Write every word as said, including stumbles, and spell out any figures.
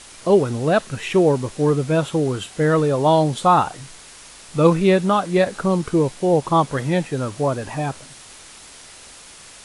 Owen leapt ashore before the vessel was fairly alongside, though he had not yet come to a full comprehension of what had happened.